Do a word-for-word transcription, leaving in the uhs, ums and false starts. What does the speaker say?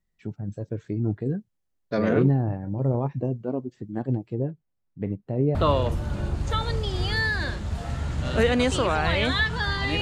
شوف هنسافر فين وكده. تمام. لقينا مرة واحدة ضربت في دماغنا كده، بنتريق. โตชอบอันนี้อ่ะเอ้ยอันนี้สวย